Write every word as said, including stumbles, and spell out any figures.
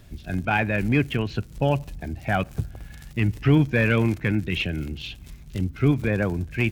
and by their mutual support and help improve their own conditions, improve their own treatment.